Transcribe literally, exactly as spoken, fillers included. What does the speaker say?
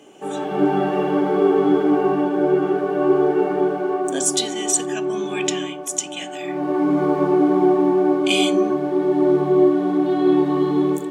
Let's do this a couple more times together. In